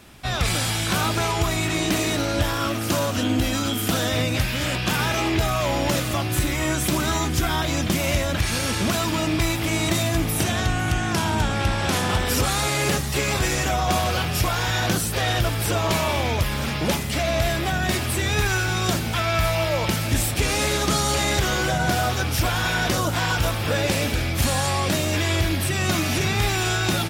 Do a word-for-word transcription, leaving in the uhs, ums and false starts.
I've been waiting in line for the new thing. I don't know if our tears will dry again. Will we make it in time? I'm trying to give it all. I'm trying to stand up tall. What can I do? Oh, just give a little love and try to hide the pain falling into you.